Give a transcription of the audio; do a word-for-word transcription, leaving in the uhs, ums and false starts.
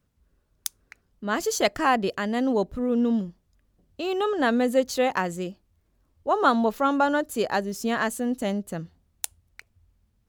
Mahyehyɛ kaade anan wɔ porow no mu. Nnum na medze kyerɛ adze. Wɔma mboframba no tse adzesua ase ntɛmntɛm.